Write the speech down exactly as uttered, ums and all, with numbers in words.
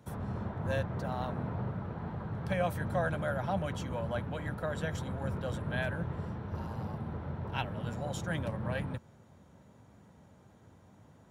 that um, pay off your car no matter how much you owe. Like what your car's actually worth doesn't matter. Um, I don't know, there's a whole string of them, right? And